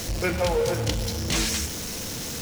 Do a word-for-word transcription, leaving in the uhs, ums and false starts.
But no,